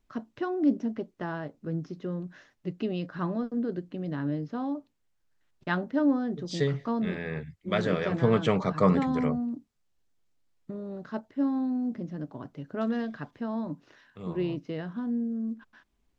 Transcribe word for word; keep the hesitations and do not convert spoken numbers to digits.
가평 괜찮겠다. 왠지 좀 느낌이 강원도 느낌이 나면서 양평은 조금 그치? 가까운 음, 맞아. 데 양평은 있잖아. 좀 그래서 가까운 느낌 들어. 가평 음, 가평 괜찮을 것 같아. 그러면 가평 우리 어, 이제 한